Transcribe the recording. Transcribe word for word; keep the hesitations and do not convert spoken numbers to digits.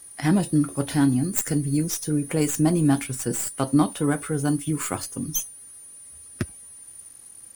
Hamilton quaternions can be used to replace many matrices, but not to represent view frustums.